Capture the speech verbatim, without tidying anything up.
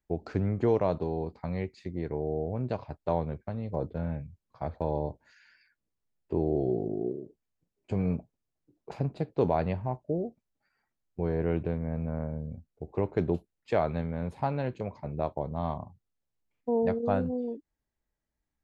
뭐 근교라도 당일치기로 혼자 갔다 오는 편이거든. 가서 또 좀 산책도 많이 하고, 뭐 예를 들면은 뭐 그렇게 높지 않으면 산을 좀 간다거나 약간 오,